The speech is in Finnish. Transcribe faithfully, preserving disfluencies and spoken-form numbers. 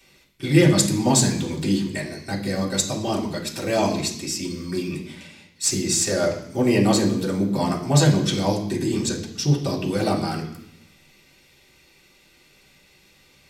Lievästi masentunut ihminen näkee oikeastaan maailman kaikista realistisimmin. Siis monien asiantuntijoiden mukaan masennukselle alttiit ihmiset suhtautuu elämään